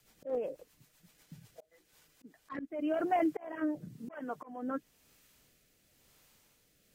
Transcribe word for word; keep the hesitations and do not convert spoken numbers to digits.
eh, anteriormente eran, bueno, como no